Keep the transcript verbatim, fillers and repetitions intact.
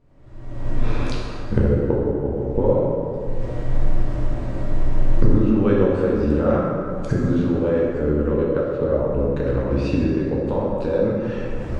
Euh, oh, oh, oh. Vous ouvrez donc Phasila, vous ouvrez euh, le répertoire, donc alors ici vous avez des content thème,